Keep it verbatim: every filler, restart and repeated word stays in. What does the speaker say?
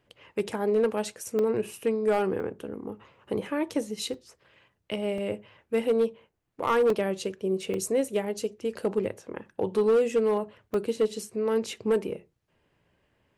Ve kendini başkasından üstün görmeme durumu. Hani herkes eşit ee, ve hani aynı gerçekliğin içerisindeyiz. Gerçekliği kabul etme. O delusional bakış açısından çıkma diye